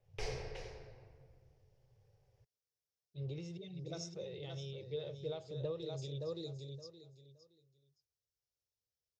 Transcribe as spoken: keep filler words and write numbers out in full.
انجليزي دي يعني بيلعب في- يعني بيلعب بيلعب في الدوري الانجليزي.